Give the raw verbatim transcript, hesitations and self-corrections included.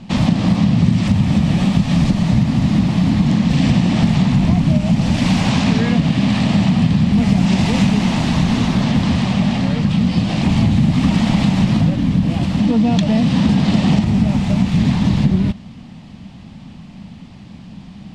Goes out there.